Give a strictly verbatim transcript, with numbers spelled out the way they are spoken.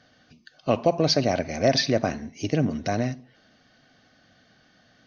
El poble s'allarga vers llevant i tramuntana.